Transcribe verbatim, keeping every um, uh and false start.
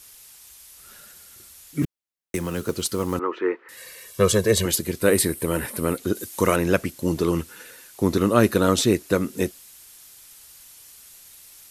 Teemana, joka tuosta varmaan nousee, nousee ensimmäistä kertaa esille tämän, tämän Koranin läpikuuntelun kuuntelun aikana, on se, että, että